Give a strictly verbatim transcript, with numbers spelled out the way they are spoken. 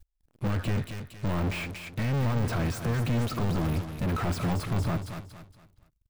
market, launch, and monetize their games globally and across multiple platforms.